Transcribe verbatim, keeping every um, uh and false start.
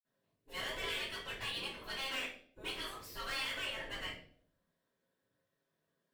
விருந்தில் எடுக்கப்பட்ட இனிப்பு வகைகள் மிகவும் சுவையாக இருந்தது.